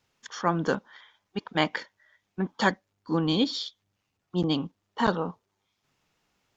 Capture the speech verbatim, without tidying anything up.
from the Mi'kmaq "mtagunich", meaning "petal".